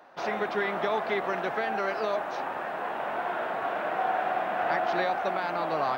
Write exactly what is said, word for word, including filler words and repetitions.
Between goalkeeper and defender, it looked. Actually off the man on the line.